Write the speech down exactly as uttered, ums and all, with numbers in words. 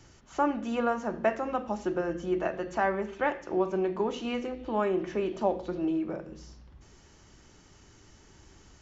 Some dealers have bet on the possibility that the tariff threat was a negotiating ploy in trade talks with neighbours.